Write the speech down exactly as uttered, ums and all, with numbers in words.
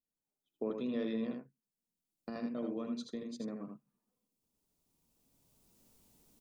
sporting arena, and a one-screen cinema.